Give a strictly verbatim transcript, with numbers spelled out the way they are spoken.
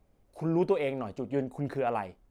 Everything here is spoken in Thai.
คุณรู้ตัวเองหน่อยจุดยืนคุณคืออะไร